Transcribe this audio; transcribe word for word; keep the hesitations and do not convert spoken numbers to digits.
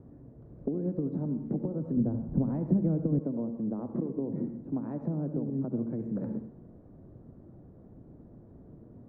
올해도 참 복 받았습니다. 정말 알차게 활동했던 것 같습니다. 앞으로도 정말 알찬 활동 하도록 하겠습니다.